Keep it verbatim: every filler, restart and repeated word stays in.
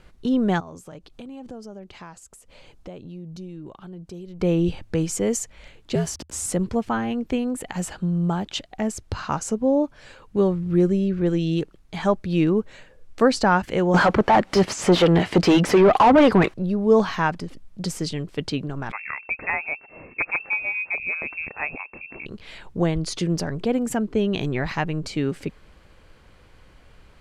emails, like any of those other tasks that you do on a day-to-day basis, just simplifying things as much as possible will really, really help you. First off, it will help with that decision fatigue. So you're already going, you will have de- decision fatigue no matter when students aren't getting something and you're having to figure